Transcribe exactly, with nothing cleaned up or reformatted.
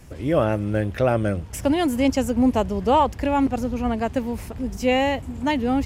Joannę Klamę. Skanując zdjęcia Zygmunta Dudo, odkryłam bardzo dużo negatywów, gdzie znajdują